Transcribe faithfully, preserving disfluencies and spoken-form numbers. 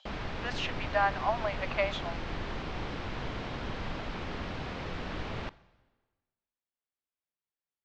This should be done only occasionally.